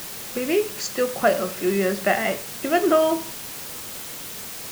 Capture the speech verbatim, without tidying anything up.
maybe still quite a few years back I even though